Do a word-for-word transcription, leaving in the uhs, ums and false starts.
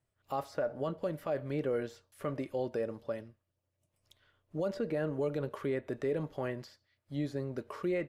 offset one point five meters from the old datum plane. Once again, we're going to create the datum points using the create